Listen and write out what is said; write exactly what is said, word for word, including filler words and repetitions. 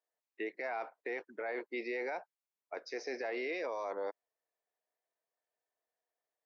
ठीक है, आप सेफ ड्राइव कीजिएगा, अच्छे से जाइए। और